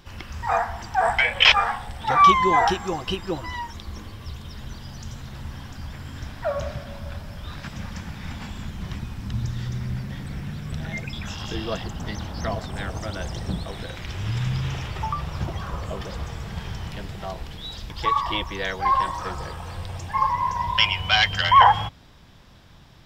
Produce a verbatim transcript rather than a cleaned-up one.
Go, keep going, keep going, keep going. So you like it crossing there in front of you. Okay. Okay. Comes the dog. You catch Campy there when he comes through there. And he's back right here.